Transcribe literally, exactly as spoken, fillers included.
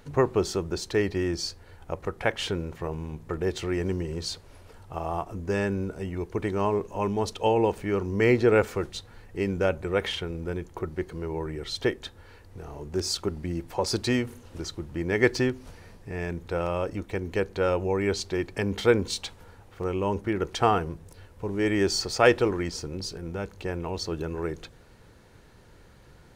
The purpose of the state is uh, protection from predatory enemies. Uh, then you are putting all, almost all of your major efforts in that direction, then it could become a warrior state. Now, this could be positive, this could be negative, and uh, you can get a warrior state entrenched for a long period of time for various societal reasons, and that can also generate